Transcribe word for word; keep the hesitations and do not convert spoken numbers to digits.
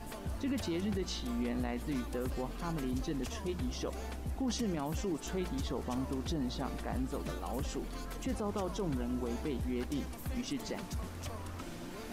这个节日的起源来自于德国哈姆林镇的吹笛手。故事描述吹笛手帮助镇上赶走了老鼠，却遭到众人违背约定，于是斩